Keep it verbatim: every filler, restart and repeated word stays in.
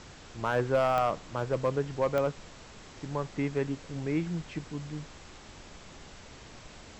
Mas a, mas a banda de Bob, ela se manteve ali com o mesmo tipo de